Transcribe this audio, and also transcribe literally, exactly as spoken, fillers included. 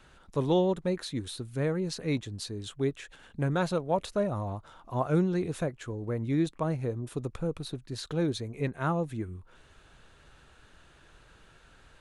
The Lord makes use of various agencies which, no matter what they are, are only effectual when used by him for the purpose of disclosing, in our view,